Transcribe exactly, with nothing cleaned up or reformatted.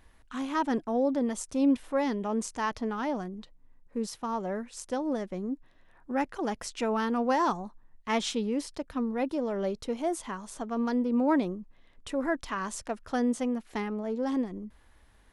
I have an old and esteemed friend on Staten Island, whose father, still living, recollects Joanna well, as she used to come regularly to his house of a Monday morning to her task of cleansing the family linen.